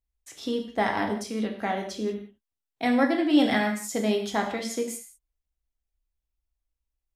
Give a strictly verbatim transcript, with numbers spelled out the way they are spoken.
keep that attitude of gratitude. And we're going to be in Acts today, chapter six.